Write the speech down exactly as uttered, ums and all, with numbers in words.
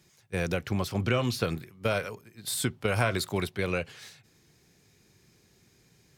Eh, där Thomas von Brömsen, superhärlig skådespelare,